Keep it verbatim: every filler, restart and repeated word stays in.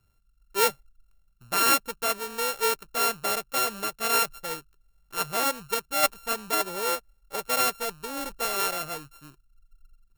एह bath tub में एकटा बड़का मकड़ा छै आ हम जतेक संभव हो ओकरा से दूर करा रहल छी।